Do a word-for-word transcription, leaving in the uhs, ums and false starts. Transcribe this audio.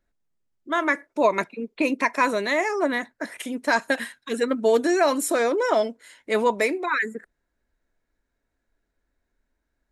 Mas, mas, pô, mas quem, quem tá casando é ela, né? Quem tá fazendo bodas, ela não sou eu, não. Eu vou bem básica.